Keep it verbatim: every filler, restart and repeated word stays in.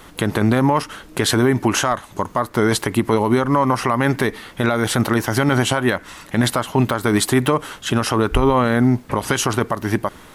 que entendemos que se debe impulsar por parte de este equipo de gobierno, no solamente en la descentralización necesaria en estas juntas de distrito, sino sobre todo en procesos de participación